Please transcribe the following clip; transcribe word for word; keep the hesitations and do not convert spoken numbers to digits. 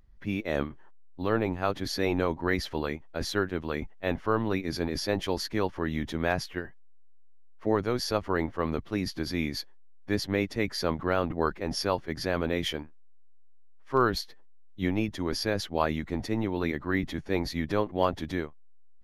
P M, learning how to say no gracefully, assertively, and firmly is an essential skill for you to master. For those suffering from the please disease, this may take some groundwork and self-examination. First, you need to assess why you continually agree to things you don't want to do.